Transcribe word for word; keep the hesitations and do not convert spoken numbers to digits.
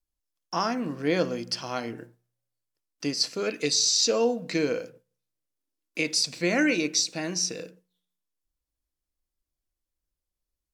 I'm really tired. This food is so good. It's very expensive.